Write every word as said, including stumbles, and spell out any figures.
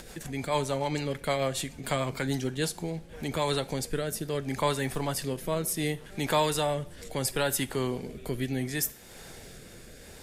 din cauza oamenilor ca, și, ca Călin Georgescu, din cauza conspirațiilor, din cauza informațiilor false, din cauza conspirației că COVID nu există.